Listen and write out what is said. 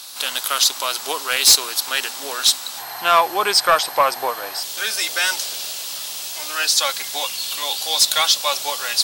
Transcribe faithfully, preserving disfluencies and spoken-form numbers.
than the Crash to Pass boat race, so it's made it worse. Now, what is Crash to Pass boat race? There is the event on the racetrack called Crash to Pass boat race.